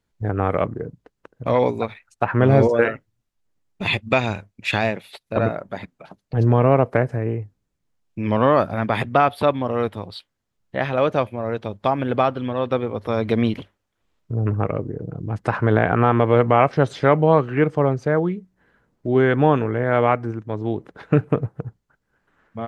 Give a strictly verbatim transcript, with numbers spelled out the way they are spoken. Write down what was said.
يا نهار ابيض. اه والله. ما استحملها هو انا ازاي؟ بحبها، مش عارف، طب ترى بحبها. المرارة بتاعتها ايه؟ المرارة انا بحبها بسبب مرارتها اصلا. هي حلاوتها في مرارتها، الطعم اللي بعد المرارة ده بيبقى طيب جميل. يا نهار ابيض، ما استحملها، انا ما ب- بعرفش اشربها غير فرنساوي ومانو اللي هي بعد المظبوط.